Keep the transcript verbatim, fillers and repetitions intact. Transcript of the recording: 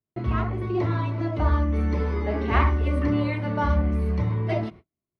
The cat is behind the box. The cat is near the box.